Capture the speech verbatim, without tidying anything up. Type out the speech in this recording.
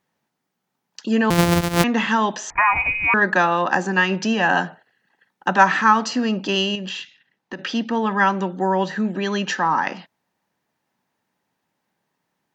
you know, trying to help a year ago as an idea about how to engage the people around the world who really try.